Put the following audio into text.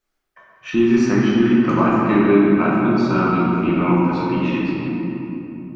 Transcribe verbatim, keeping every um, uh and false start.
She is essentially the life-giving, life-conserving female of the species.